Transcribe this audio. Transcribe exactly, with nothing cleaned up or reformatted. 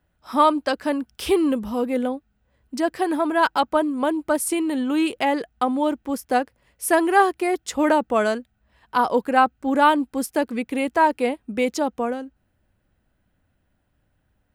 हम तखन खिन्न भऽ गेलहुँ जखन हमरा अपन मनपसिन्न लुई एल 'अमोर पुस्तक सङ्ग्रहकेँ छोड़य पड़ल आ ओकरा पुरान पुस्तक विक्रेताकेँ बेचय पड़ल।